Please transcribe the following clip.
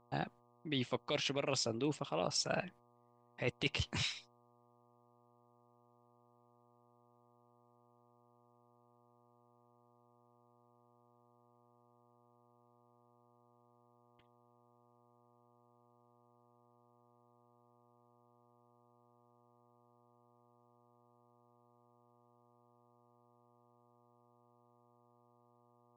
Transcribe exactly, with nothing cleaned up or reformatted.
بيفكرش بره الصندوق فخلاص هيتكل.